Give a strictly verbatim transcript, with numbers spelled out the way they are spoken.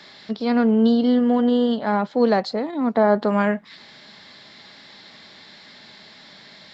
কি যেন নীলমণি আহ, ফুল আছে, ওটা তোমার